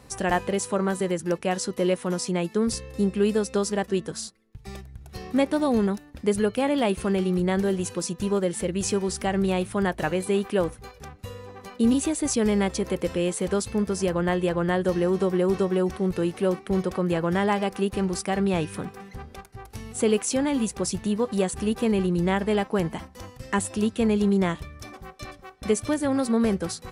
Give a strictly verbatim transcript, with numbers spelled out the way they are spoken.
mostrará tres formas de desbloquear su teléfono sin iTunes, incluidos dos gratuitos. Método uno. Desbloquear el iPhone eliminando el dispositivo del servicio Buscar mi iPhone a través de iCloud. Inicia sesión en h t t p s dos puntos diagonal diagonal w w w punto i cloud punto com diagonal haga clic en Buscar mi iPhone. Selecciona el dispositivo y haz clic en Eliminar de la cuenta. Haz clic en Eliminar. Después de unos momentos,